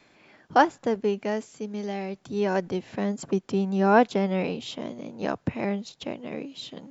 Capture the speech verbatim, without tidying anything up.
What's the biggest similarity or difference between your generation and your parents' generation?